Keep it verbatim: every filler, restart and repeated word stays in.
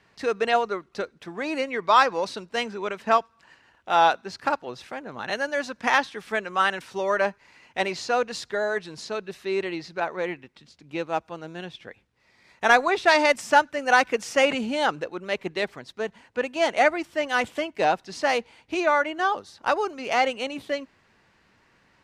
to have been able to, to, to read in your Bible some things that would have helped uh, this couple, this friend of mine. And then there's a pastor friend of mine in Florida, and he's so discouraged and so defeated, he's about ready to, to, to give up on the ministry. And I wish I had something that I could say to him that would make a difference. But, but again, everything I think of to say, he already knows. I wouldn't be adding anything